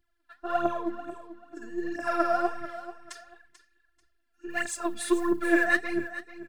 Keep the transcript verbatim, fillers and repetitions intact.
Let's absorb it.